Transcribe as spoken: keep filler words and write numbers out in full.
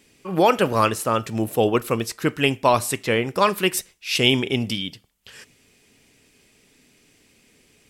want Afghanistan to move forward from its crippling past sectarian conflicts, shame indeed.